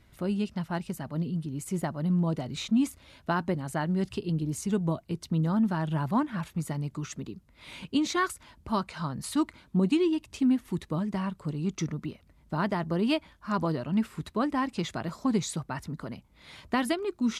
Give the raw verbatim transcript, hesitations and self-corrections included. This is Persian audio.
وای یک نفر که زبان انگلیسی زبان مادریش نیست و به نظر میاد که انگلیسی رو با اطمینان و روان حرف میزنه گوش میدیم. این شخص پاک هان سوک مدیر یک تیم فوتبال در کره جنوبیه و درباره هواداران فوتبال در کشور خودش صحبت میکنه. در ضمن گوش